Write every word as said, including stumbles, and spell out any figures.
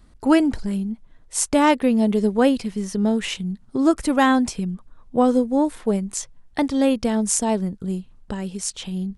Gwynplaine, staggering under the weight of his emotion, looked around him while the wolf went and lay down silently by his chain.